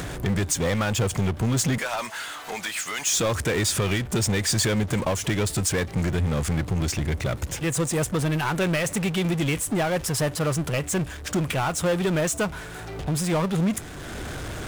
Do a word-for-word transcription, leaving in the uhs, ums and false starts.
wenn wir zwei Mannschaften in der Bundesliga haben. Und ich wünsche es auch der S V Ried, dass nächstes Jahr mit dem Aufstieg aus der zweiten wieder hinauf in die Bundesliga klappt. Jetzt hat es erstmals einen anderen Meister gegeben wie die letzten Jahre, seit zweitausenddreizehn Sturm Graz, heuer wieder Meister. Haben Sie sich auch ein bisschen mit?